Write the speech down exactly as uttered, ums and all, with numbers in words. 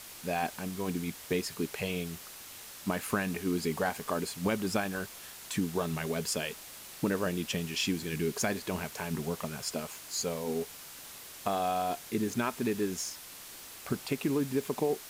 that I'm going to be basically paying my friend who is a graphic artist and web designer to run my website. Whenever I need changes, she was going to do it because I just don't have time to work on that stuff. So uh, it is not that it is particularly difficult